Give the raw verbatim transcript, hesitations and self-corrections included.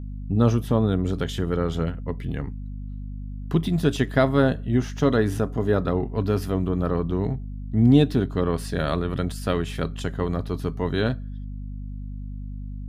narzuconym, że tak się wyrażę, opiniom. Putin, co ciekawe, już wczoraj zapowiadał odezwę do narodu. Nie tylko Rosja, ale wręcz cały świat czekał na to, co powie.